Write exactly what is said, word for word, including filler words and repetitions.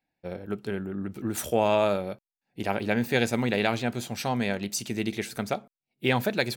heu, l'opt le le le froid, heu, il a il a même fait récemment, il a élargi un peu son champ, mais heu, les psychédéliques, les choses comme ça et en fait, la question